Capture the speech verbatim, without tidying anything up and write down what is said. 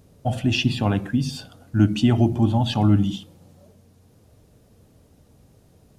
Enfléchi sur la cuisse, le pied reposant sur le lit.